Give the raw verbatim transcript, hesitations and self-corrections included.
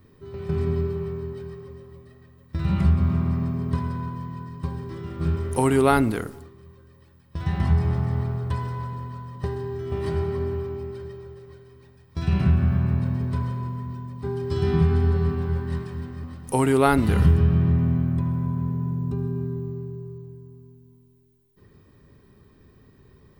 Oriolander. Oriolander.